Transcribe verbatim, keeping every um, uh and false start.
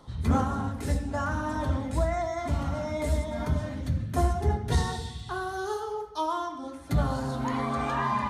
rock the night away, put it back out on the floor.